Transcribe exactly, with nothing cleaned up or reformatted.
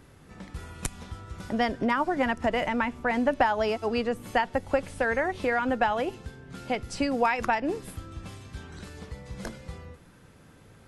And then now we're gonna put it in my friend the belly. We just set the quick serter here on the belly, hit two white buttons,